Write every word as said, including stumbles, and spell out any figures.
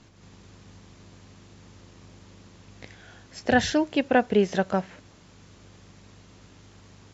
страшилки про призраков